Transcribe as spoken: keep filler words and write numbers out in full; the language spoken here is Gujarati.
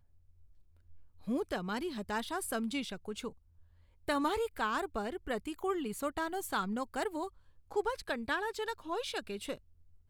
હું તમારી હતાશા સમજી શકું છું. તમારી કાર પર પ્રતિકૂળ લીસોટાનો સામનો કરવો ખૂબ જ કંટાળાજનક હોઈ શકે છે.